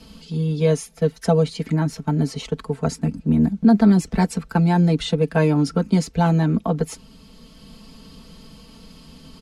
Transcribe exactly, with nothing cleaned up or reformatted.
i jest w całości finansowany ze środków własnych gminy. Natomiast prace w Kamiannej przebiegają zgodnie z planem. Obecnie